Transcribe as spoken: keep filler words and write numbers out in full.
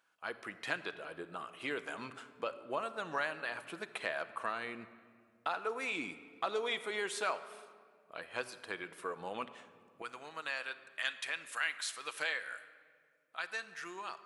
I pretended I did not hear them, but one of them ran after the cab, crying, "A louis! A louis for yourself!" I hesitated for a moment, when the woman added, "And ten francs for the fare." I then drew up,